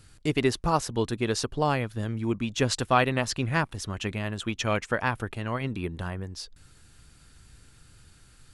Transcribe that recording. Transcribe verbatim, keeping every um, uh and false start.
If it is possible to get a supply of them, you would be justified in asking half as much again as we charge for African or Indian diamonds.